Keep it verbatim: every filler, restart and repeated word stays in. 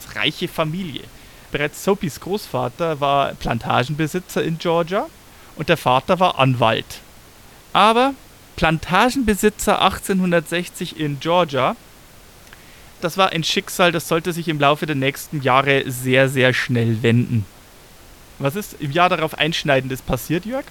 reiche Familie. Bereits Soapies Großvater war Plantagenbesitzer in Georgia und der Vater war Anwalt. Aber Plantagenbesitzer achtzehnhundertsechzig in Georgia, das war ein Schicksal, das sollte sich im Laufe der nächsten Jahre sehr, sehr schnell wenden. Was ist im Jahr darauf Einschneidendes passiert, Jörg?